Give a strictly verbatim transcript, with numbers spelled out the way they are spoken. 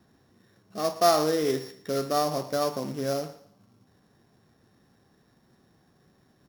How far away is Kerbau Hotel from here?